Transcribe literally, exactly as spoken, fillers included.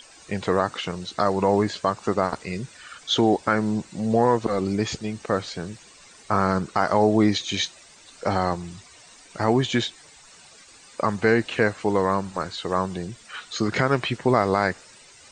interactions, I would always factor that in. So I'm more of a listening person, and I always just, um, I always just, I'm very careful around my surroundings. So the kind of people I like